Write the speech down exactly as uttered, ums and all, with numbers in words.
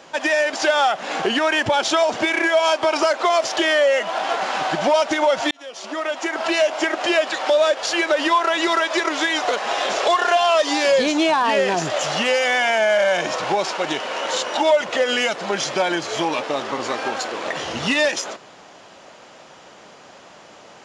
Надеемся, Юрий пошел вперед, Барзаковский. Вот его финиш. Юра, терпеть, терпеть, молодчина. Юра, Юра, держись. Ура, есть. Гениально. Есть, есть. Господи, сколько лет мы ждали золота от Барзаковского. Есть.